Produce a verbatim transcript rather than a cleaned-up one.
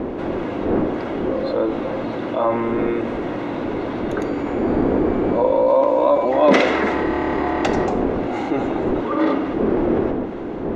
So, um, oh, oh, oh, oh.